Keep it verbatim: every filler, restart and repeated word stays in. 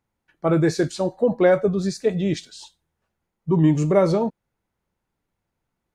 para a decepção completa dos esquerdistas. Domingos Brazão,